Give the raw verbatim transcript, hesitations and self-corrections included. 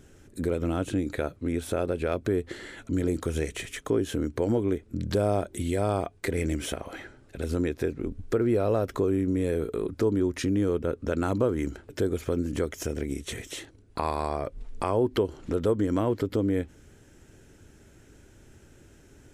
gradonačelnika Mirsada Đape Milinko Zečić, koji su mi pomogli da ja krenem sa ovim. Razumijete, prvi alat koji mi je, to mi je učinio da, da nabavim, to je gospodin Đokica Dragičević. A auto, da dobijem auto, to mi je